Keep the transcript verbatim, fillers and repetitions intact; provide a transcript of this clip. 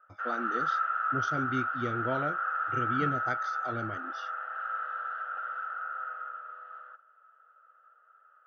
A Flandes, Moçambic i Angola rebien atacs alemanys.